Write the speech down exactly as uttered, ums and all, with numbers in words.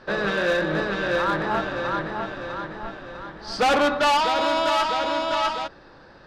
सरदार